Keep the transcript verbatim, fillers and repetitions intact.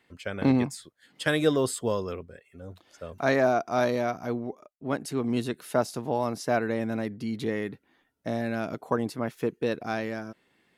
I'm trying to mm-hmm. get trying to get a little swell a little bit, you know. So I uh, I uh, I w- went to a music festival on Saturday, and then I D J'd. And uh, according to my Fitbit, I uh,